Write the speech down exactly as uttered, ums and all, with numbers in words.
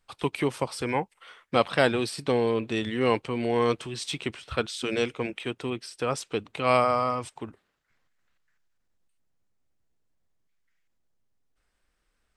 Tokyo forcément, mais après aller aussi dans des lieux un peu moins touristiques et plus traditionnels comme Kyoto, et cetera. Ça peut être grave cool.